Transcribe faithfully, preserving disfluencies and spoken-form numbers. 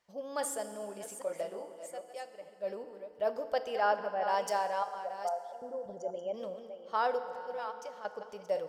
ಹುಮ್ಮಸ್ಸನ್ನು ಉಳಿಸಿಕೊಳ್ಳಲು ಸತ್ಯಾಗ್ರಹಿಗಳು ರಘುಪತಿ ರಾಘವ ರಾಜ ರಾಮ ರಾಜ ಹಿಂದೂ ಭಜನೆಯನ್ನು ಹಾಡುತ್ತಾ ಹಾಕುತ್ತಿದ್ದರು.